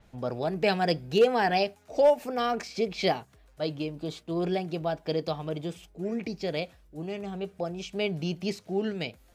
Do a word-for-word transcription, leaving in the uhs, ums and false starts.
Number one पे हमारा game आ रहा है खौफनाक शिक्षा। भाई गेम के स्टोरी लाइन की बात करें तो हमारे जो स्कूल टीचर है उन्होंने हमें पनिशमेंट दी थी स्कूल में,